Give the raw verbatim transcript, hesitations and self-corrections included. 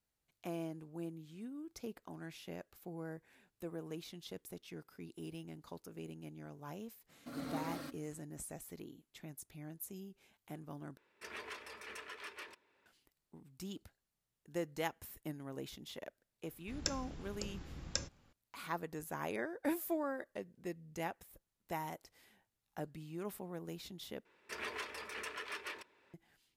And when you take ownership for the relationships that you're creating and cultivating in your life, that is a necessity. Transparency and vulnerability. Deep, the depth in relationship. If you don't really have a desire for a, the depth that a beautiful relationship,